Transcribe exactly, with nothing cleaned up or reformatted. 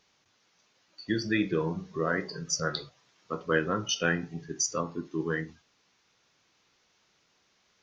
Tuesday dawned bright and sunny, but by lunchtime it had started to rain.